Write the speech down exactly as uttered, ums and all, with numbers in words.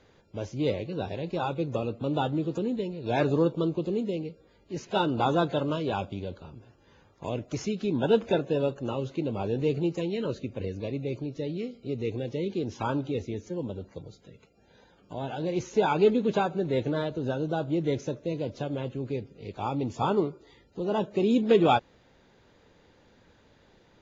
बस ये है कि जाहिर है कि आप एक दौलतमंद आदमी को तो नहीं देंगे, गैर जरूरतमंद को तो नहीं देंगे। इसका अंदाजा करना ये आप ही का काम है। और किसी की मदद करते वक्त ना उसकी नमाजें देखनी चाहिए, ना उसकी परहेजगारी देखनी चाहिए, ये देखना चाहिए कि इंसान की हैसियत से वो मदद का मुस्तहिक है। और अगर इससे आगे भी कुछ आपने देखना है तो ज्यादा आप ये देख सकते हैं कि अच्छा मैं चूंकि एक आम इंसान हूं तो जरा करीब में जो